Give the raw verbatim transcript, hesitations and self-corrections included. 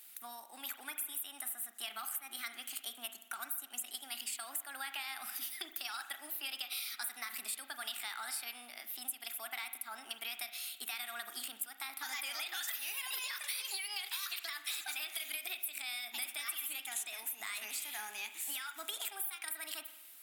die um mich herum waren, dass also die Erwachsenen, die haben wirklich irgendwie die ganze Zeit müssen irgendwelche Shows schauen und Theateraufführungen. Also dann einfach in der Stube, wo ich alles schön feinsäuberlich vorbereitet habe. Mein Bruder in der Rolle, die ich ihm zuteilt habe. Also natürlich. Ja, jünger. Ich glaube, ein älterer Bruder hat sich äh, nicht dazu gestellt. Nein. Ja, wobei ich muss sagen, also wenn ich jetzt